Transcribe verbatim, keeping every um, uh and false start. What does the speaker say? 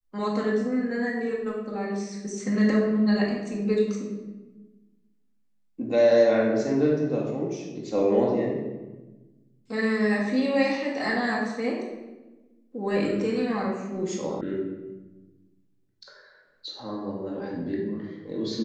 معترضين ان انا ليه افضل عريس في السن ده، وان انا لا انتي كبرتي. ده العريسين دول انت متعرفهمش، دول صالونات يعني؟ آه، في واحد انا عارفاه مم. والتاني معرفوش. اه. مم. سبحان الله، الواحد بيكبر. بص،